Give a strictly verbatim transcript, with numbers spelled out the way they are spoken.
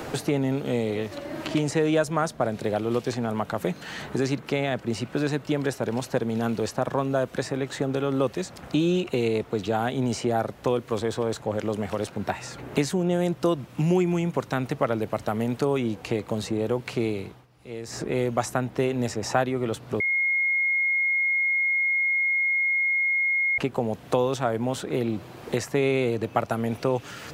Pues tienen eh, quince días más para entregar los lotes en Almacafé. Es decir, que a principios de septiembre estaremos terminando esta ronda de preselección de los lotes y eh, pues ya iniciar todo el proceso de escoger los mejores puntajes. Es un evento muy, muy importante para el departamento y que considero que es eh, bastante necesario que los productores, que como todos sabemos, el, este departamento